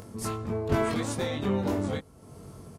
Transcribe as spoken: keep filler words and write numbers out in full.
Suicídio,